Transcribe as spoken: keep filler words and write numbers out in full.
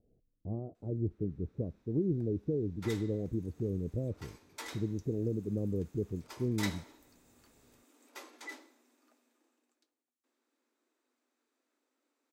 Uh, I just think this sucks. The reason they say is because they don't want people sharing their passwords. So they're just going to limit the number of different screens.